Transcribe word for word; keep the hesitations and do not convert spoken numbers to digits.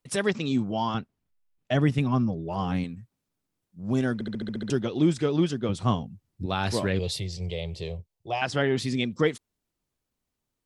it's everything you want, everything on the line. Winner, loser, loser goes home. Last Bro. regular season game too. Last regular season game. Great.